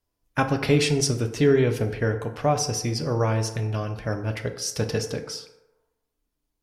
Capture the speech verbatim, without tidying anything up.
Applications of the theory of empirical processes arise in non-parametric statistics.